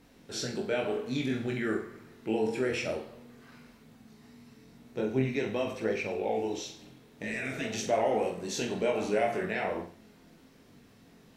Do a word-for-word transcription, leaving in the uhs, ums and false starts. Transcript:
a single bevel even when you're below threshold. But when you get above threshold, all those, and I think just about all of them, the single bevels that are out there now are